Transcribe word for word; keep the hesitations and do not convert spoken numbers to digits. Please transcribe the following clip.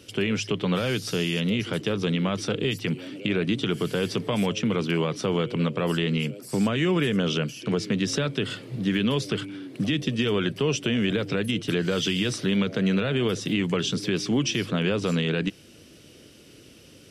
что им что-то нравится, и они хотят заниматься этим, и родители пытаются помочь им развиваться в этом направлении. В мое время же, в восьмидесятых, девяностых, дети делали то, что им велят родители, даже если им это не нравилось, и в большинстве случаев навязанные родители.